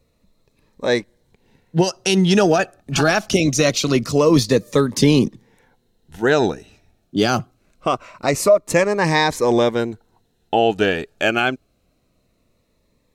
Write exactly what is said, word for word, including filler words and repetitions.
Like, well, and you know what? DraftKings actually closed at thirteen. Really? Yeah. Huh. I saw ten and a half, eleven all day, and I'm